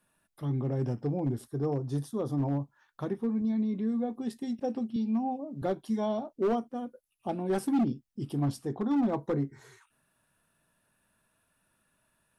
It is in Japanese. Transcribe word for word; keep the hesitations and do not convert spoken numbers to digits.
間ぐらいだと思うんですけど、実はそのカリフォルニアに留学していた時の学期が終わった、あの、休みに行きまして、これもやっぱり